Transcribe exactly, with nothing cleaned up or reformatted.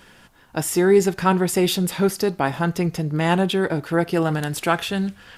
A series of conversations hosted by Huntington Manager of Curriculum and Instruction,